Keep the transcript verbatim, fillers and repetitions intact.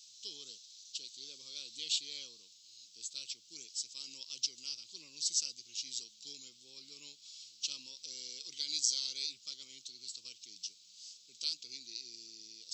ore, cioè che deve pagare dieci euro per starci, oppure se fanno a giornata, ancora non si sa di preciso come vogliono, diciamo, eh, organizzare il pagamento di questo parcheggio. Pertanto quindi eh,